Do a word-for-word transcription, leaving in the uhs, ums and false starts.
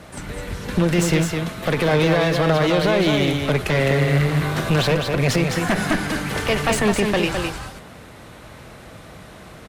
Moltíssim, perquè la vida és meravellosa i perquè, no sé, perquè sí. Què et fa sentir feliç?